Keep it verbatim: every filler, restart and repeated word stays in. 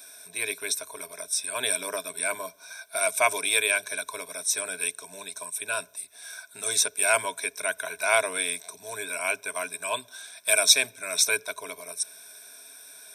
di questa collaborazione, allora dobbiamo uh, favorire anche la collaborazione dei comuni confinanti. Noi sappiamo che tra Caldaro e i comuni dell'Alta Val di Non era sempre una stretta collaborazione.